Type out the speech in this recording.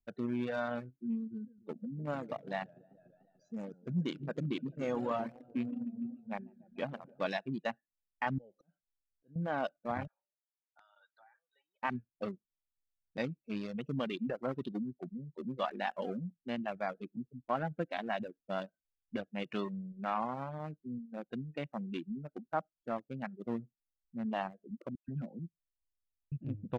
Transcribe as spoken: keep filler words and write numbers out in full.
Và tui, ơ, cũng, ơ, gọi là, ờ, tính điểm mà tính điểm theo, ơ, chuyên ngành kiểu học, gọi là, cái gì ta? A một á, tính, ơ, toán, ờ, toán, lý, Anh, ừ. Đấy, thì, ờ, nói chung là điểm đợt đó của tui cũng cũng cũng, gọi là, ổn, nên là vào thì cũng không khó lắm. Với cả là đợt, ờ, đợt này trường nó, ưm, ơ, tính cái phần điểm nó cũng thấp cho cái ngành của tui, nên là cũng không đến nỗi. Ừm, tôi